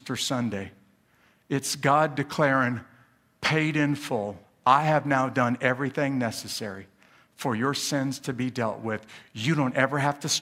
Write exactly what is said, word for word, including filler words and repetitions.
Easter Sunday. It's God declaring, paid in full. I have now done everything necessary for your sins to be dealt with. You don't ever have to